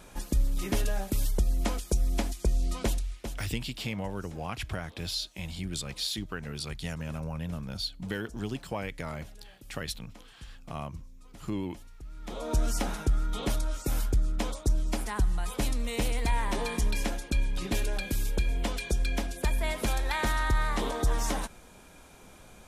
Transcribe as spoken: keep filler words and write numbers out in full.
I think he came over to watch practice, and he was like super into it. He was like, yeah, man, I want in on this. Very, really quiet guy, Tristan, um, who...